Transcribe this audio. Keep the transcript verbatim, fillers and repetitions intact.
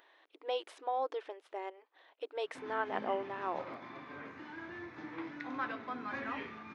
It made small difference then. It makes none at all now. 엄마 몇 번 마셔?